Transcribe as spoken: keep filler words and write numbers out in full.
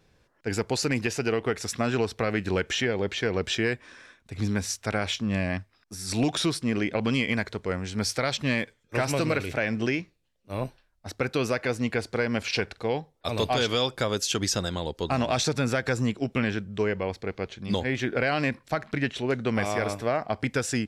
tak za posledných desať rokov, ak sa snažilo spraviť lepšie a lepšie a lepšie, tak my sme strašne zluxusnili, alebo nie, inak to poviem, že sme strašne customer friendly no. a pre toho zákazníka spravíme všetko. A toto až... je veľká vec, čo by sa nemalo podľa. Áno, až sa ten zákazník úplne že dojebal s prepáčením. No. Hej, že reálne fakt príde človek do mesiarstva a, a pýta si